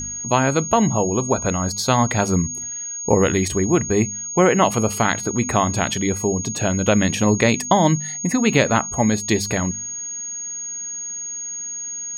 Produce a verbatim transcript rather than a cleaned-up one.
via the bumhole of weaponised sarcasm. Or at least we would be, were it not for the fact that we can't actually afford to turn the dimensional gate on until we get that promised discount.